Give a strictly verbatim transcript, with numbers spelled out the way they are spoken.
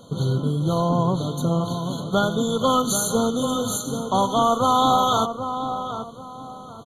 خیلی یادم ولی غصه نیست آقا رفت